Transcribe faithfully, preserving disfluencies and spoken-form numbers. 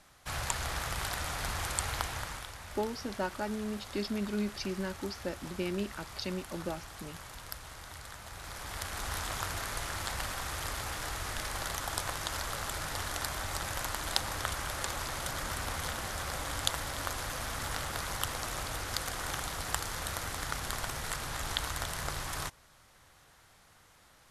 Spolu se základními čtyřmi druhy příznaků se dvěmi a třemi oblastmi.